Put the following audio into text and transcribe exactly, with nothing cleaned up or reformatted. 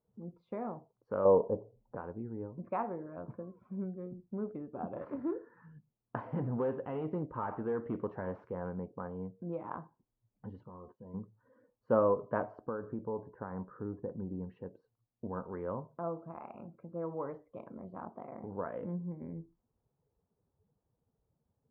It's true. So it's got to be real. It's got to be real because there's movies about it. And with anything popular, people try to scam and make money. Yeah. It's just one of those things. So that spurred people to try and prove that mediumships weren't real. Okay, because there were scammers out there. Right. Mm-hmm.